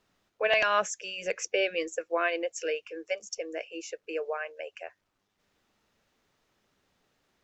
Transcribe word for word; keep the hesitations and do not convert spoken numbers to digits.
Wieniawski's experience of wine in Italy convinced him that he should be a winemaker.